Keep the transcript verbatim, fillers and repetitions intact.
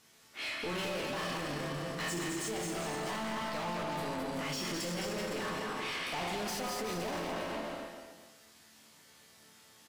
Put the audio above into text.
올해 마음은 아직 늦지 않은 것 같아 영어도 다시 도전해보려고요. 라디오 수업 들으면